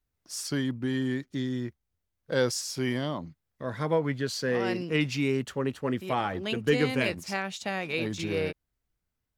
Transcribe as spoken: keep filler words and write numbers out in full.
C B E S C M. Or how about we just say On, A G A twenty twenty-five, yeah, LinkedIn, the big event. It's hashtag A G A.